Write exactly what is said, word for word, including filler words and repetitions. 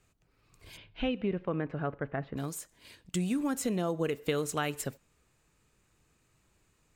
Hey, beautiful mental health professionals. Do you want to know what it feels like to